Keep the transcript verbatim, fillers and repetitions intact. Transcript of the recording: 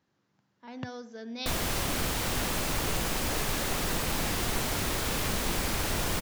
I know the name.